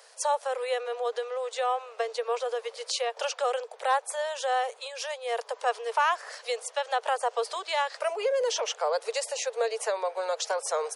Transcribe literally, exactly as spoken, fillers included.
co oferujemy młodym ludziom. Będzie można dowiedzieć się troszkę o rynku pracy, że inżynier to pewny fach, więc pewna praca po studiach. Promujemy naszą szkołę, dwudzieste siódme Liceum Ogólnokształcące.